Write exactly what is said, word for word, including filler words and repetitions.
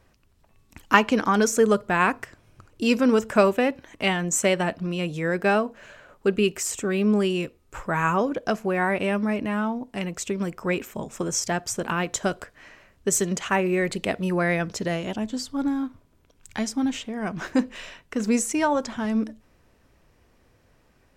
I can honestly look back, even with COVID, and say that me a year ago would be extremely proud of where I am right now and extremely grateful for the steps that I took this entire year to get me where I am today. And I just want to, I just want to share them because we see all the time